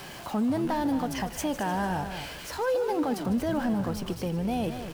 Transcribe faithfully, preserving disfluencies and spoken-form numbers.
걷는다는 것 자체가 서 있는 걸 전제로 하는 것이기 때문에